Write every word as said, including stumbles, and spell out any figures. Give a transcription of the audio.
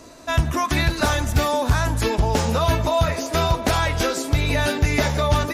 And crooked lines, no hand to hold, no voice, no guide, just me and the echo on the